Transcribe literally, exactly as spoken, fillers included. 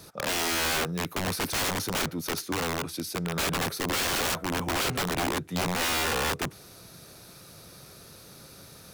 A někomu se třeba musím najít tu cestu, ale prostě se nenajdu k sobě nějakou věhu, ten tým, to